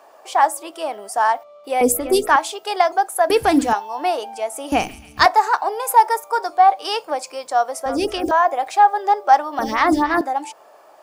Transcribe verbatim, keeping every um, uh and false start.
शास्त्री के अनुसार यह स्थिति काशी के लगभग सभी पंचांगों में एक जैसी है। अतः उन्नीस अगस्त को दोपहर एक बज के चौबीस बजे के बाद रक्षाबंधन पर्व मनाया जाना धर्म